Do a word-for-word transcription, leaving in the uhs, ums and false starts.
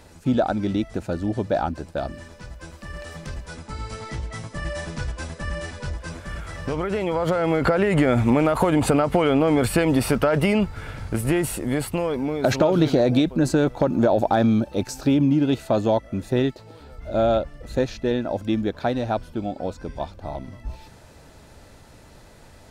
viele angelegte Versuche beerntet werden. Добрый день, уважаемые коллеги. Мы находимся на поле номер семьдесят один. Erstaunliche Ergebnisse konnten wir auf einem extrem niedrig versorgten Feld äh, feststellen, auf dem wir keine Herbstdüngung ausgebracht haben.